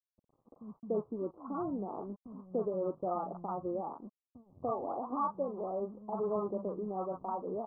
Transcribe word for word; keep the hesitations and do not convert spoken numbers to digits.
So she would time them so they would go out at five a.m. But what happened was everyone would get their emails at five a.m.